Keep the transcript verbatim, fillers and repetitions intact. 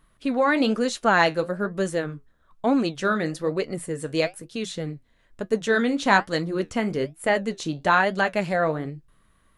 He wore an English flag over her bosom. Only Germans were witnesses of the execution, but the German chaplain who attended said that she died like a heroine.